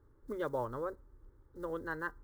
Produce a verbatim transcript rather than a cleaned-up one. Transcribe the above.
มึงอย่าบอกนะว่าโน้ตนั้นนะ